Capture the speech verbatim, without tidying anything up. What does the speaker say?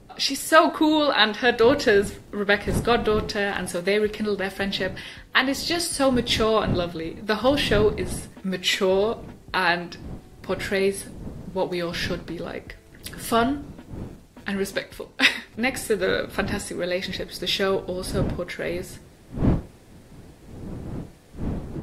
She's so cool, and her daughter's Rebecca's goddaughter, and so they rekindle their friendship, and it's just so mature and lovely. The whole show is mature and portrays what we all should be like. Fun and respectful. Next to the fantastic relationships, the show also portrays